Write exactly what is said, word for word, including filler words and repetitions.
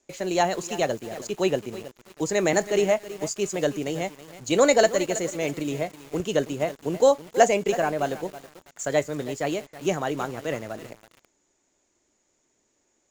Action लिया है उसकी क्या गलती है? उसकी कोई गलती नहीं है, उसने मेहनत करी है, उसकी इसमें गलती नहीं है। जिन्होंने गलत तरीके से इसमें एंट्री ली है उनकी गलती है, उनको प्लस एंट्री कराने वाले को सजा इसमें मिलनी चाहिए। ये हमारी मांग यहाँ पे रहने वाली है।